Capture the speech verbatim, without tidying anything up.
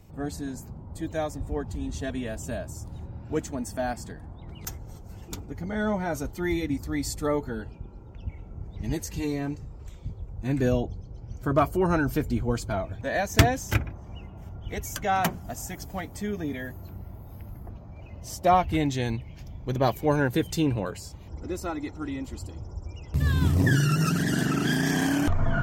versus two thousand fourteen Chevy S S. Which one's faster? The Camaro has a three eighty-three stroker, and it's canned and built for about four hundred fifty horsepower. The S S, it's got a six point two liter stock engine with about four hundred fifteen horse. But this ought to get pretty interesting.